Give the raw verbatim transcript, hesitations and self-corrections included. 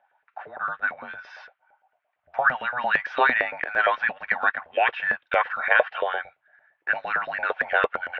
quarter that was really, really exciting, and then I was able to get Rick and watch it after halftime, and literally nothing happened, and